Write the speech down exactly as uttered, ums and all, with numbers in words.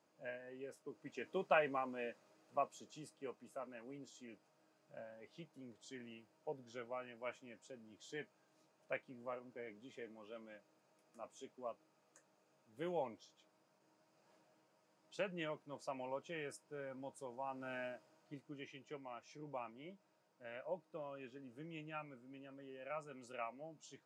jest w kokpicie. Tutaj mamy dwa przyciski opisane windshield heating, czyli podgrzewanie właśnie przednich szyb. W takich warunkach jak dzisiaj możemy na przykład wyłączyć. Przednie okno w samolocie jest mocowane kilkudziesięcioma śrubami. Okno, jeżeli wymieniamy, wymieniamy je razem z ramą, przy